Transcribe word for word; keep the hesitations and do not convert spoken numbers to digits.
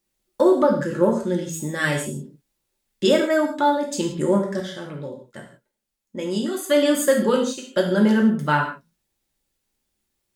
Оба грохнулись на землю. Первая упала чемпионка Шарлотта. На нее свалился гонщик под номером два.